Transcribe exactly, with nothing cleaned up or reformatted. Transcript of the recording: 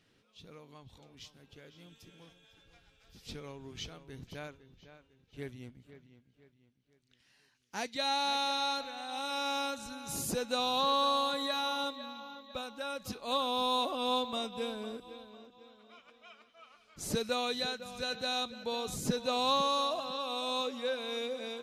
چرا غم خاموش نکردیم تیمور؟ چرا روشن بهتر گریه میکنیم. اگر از صدایم بدت آمده، صدایت زدم با صدای